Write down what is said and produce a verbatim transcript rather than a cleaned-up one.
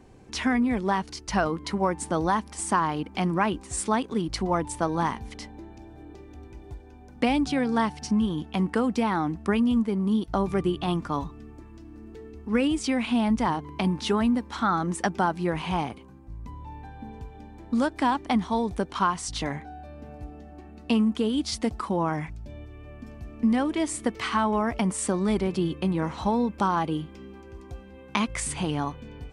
Turn your left toe towards the left side and right slightly towards the left. Bend your left knee and go down, bringing the knee over the ankle. Raise your hand up and join the palms above your head. Look up and hold the posture. Engage the core. Notice the power and solidity in your whole body. Exhale.